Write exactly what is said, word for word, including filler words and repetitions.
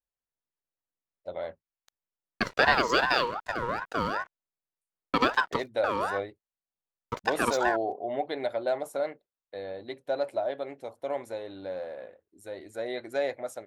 تمام. ابدأ إزاي؟ بُص و وممكن نخلّيها مثلًا آآ ليك تلات لعيبة اللي أنت تختارهم زي ال زي زي زيّك مثلًا